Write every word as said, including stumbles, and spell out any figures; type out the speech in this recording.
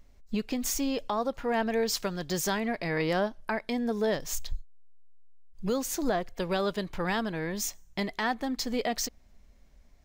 You can see all the parameters from the designer area are in the list. We'll select the relevant parameters and add them to the executable.